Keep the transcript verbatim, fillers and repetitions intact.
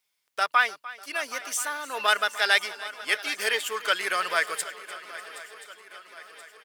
तपाईं किन यति सानो मर्मतका लागि यति धेरै शुल्क लिइरहनु भएको छ?